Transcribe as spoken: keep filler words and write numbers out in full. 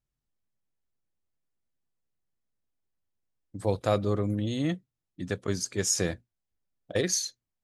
Voltar a dormir e depois esquecer. É isso?